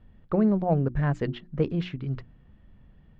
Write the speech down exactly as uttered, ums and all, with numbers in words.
Going along the passage, they issued into